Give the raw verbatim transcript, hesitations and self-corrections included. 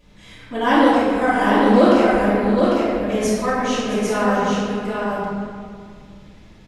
When I look at her, I look at her, I look at her as partnership with God, with God.